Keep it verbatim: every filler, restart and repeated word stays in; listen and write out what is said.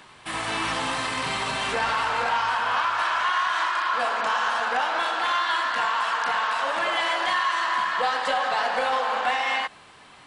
Roma, Roma, Roma, Roma, Roma, Roma, Roma, Roma,